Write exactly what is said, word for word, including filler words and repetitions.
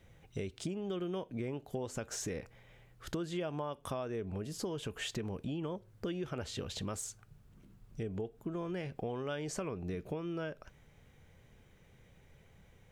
えー、Kindle の原稿作成、太字やマーカーで文字装飾してもいいのという話をします。えー、僕のね、オンラインサロンでこんな